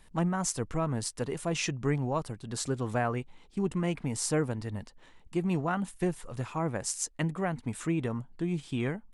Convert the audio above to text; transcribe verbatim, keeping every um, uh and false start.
My master promised that if I should bring water to this little valley, he would make me a servant in it, give me one-fifth of the harvests, and grant me freedom. Do you hear?"